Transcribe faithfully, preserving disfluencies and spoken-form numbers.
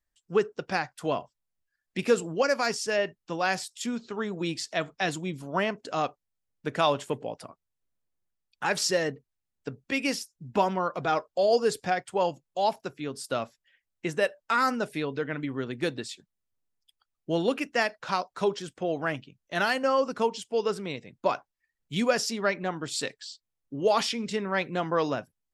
with the Pac twelve. Because what have I said the last two, three weeks as we've ramped up the college football talk? I've said the biggest bummer about all this Pac twelve off the field stuff is that on the field, they're going to be really good this year. Well, look at that co- coaches poll ranking. And I know the coaches poll doesn't mean anything, but U S C ranked number six, Washington ranked number eleven,